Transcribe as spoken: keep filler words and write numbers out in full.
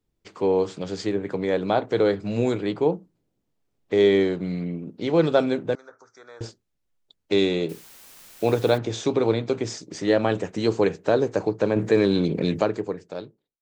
mariscos, no sé si eres de comida del mar, pero es muy rico. Eh, y bueno, también, también después tienes eh, un restaurante que es súper bonito que se se llama El Castillo Forestal, está justamente en el, en el Parque Forestal.